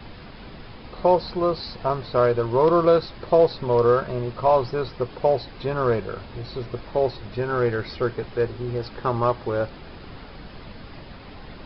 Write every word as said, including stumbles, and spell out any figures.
pulseless, I'm sorry, the rotorless pulse motor, and he calls this the pulse generator. This is the pulse generator circuit that he has come up with.